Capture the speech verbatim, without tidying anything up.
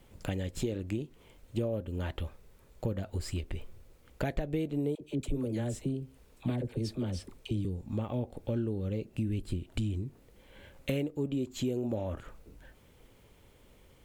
kanyachiel gi jood ng'ato koda osiepe. Kata bed ni itimo nyasi mar Krismas e yo ma ok oluwore gi weche din, en odiechieng' mor.